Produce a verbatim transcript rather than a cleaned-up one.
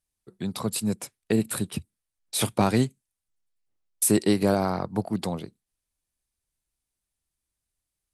une trottinette électrique sur Paris, c'est égal à beaucoup de danger.